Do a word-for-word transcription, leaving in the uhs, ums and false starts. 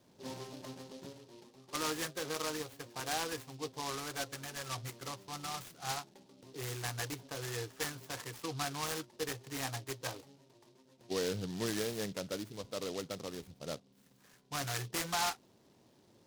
Hola oyentes de Radio Sefarad, es un gusto volver a tener en los micrófonos a el analista de defensa Jesús Manuel Pérez Triana. ¿Qué tal? Pues muy bien y encantadísimo estar de vuelta en Radio Sefarad. Bueno, el tema